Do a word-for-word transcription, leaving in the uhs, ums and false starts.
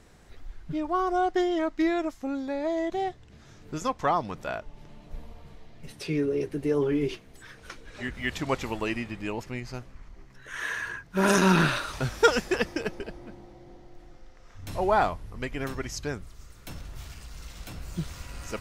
You wanna be a beautiful lady. There's no problem with that. It's too late to deal with you. You're, you're too much of a lady to deal with me, son? Oh wow, I'm making everybody spin.